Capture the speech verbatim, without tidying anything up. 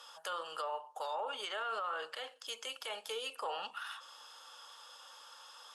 tường gỗ cổ gì đó, rồi các chi tiết trang trí cũng